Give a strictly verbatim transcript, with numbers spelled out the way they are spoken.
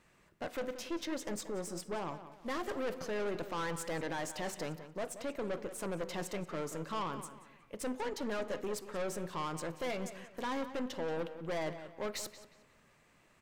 but for the teachers and schools as well. Now that we have clearly defined standardized testing, let's take a look at some of the testing pros and cons. It's important to note that these pros and cons are things that I have been told, read, or experienced